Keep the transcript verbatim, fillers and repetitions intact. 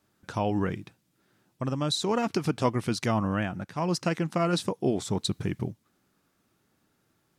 Nicole Reid. One of the most sought-after photographers going around, Nicole has taken photos for all sorts of people.